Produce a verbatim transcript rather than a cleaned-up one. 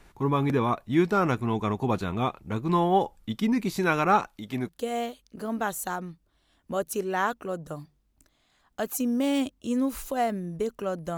この番組では U ターン酪農家のコバちゃんが酪農を息抜きしながら生き抜くけ頑張sam moti la clodon oti me inu fem be clodon